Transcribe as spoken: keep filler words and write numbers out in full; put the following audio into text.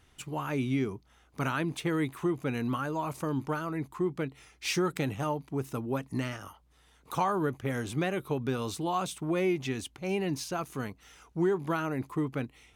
Why you? But I'm Terry Crouppen, and my law firm Brown and Crouppen sure can help with the what now. Car repairs, medical bills, lost wages, pain and suffering. We're Brown and Crouppen,